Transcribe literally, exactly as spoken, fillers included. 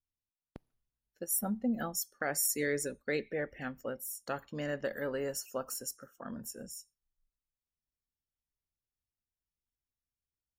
The Something Else Press series of Great Bear pamphlets documented the earliest Fluxus performances.